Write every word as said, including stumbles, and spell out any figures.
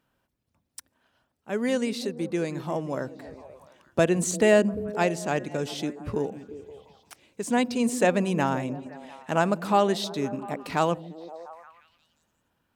I really should be doing homework, but instead I decide to go shoot pool. It's nineteen seventy-nine, and I'm a college student at California.